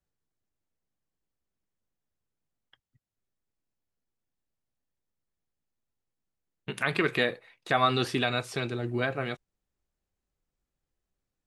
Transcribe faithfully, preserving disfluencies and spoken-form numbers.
Anche perché chiamandosi la nazione della guerra mi